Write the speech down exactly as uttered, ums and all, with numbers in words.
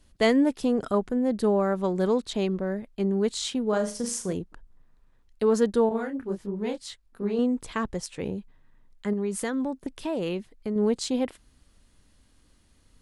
Then the king opened the door of a little chamber in which she was to sleep. It was adorned with rich green tapestry, and resembled the cave in which she had